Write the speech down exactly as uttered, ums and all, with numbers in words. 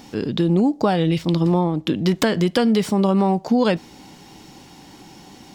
de nous, quoi, l'effondrement, de, des, des tonnes d'effondrements en cours. Et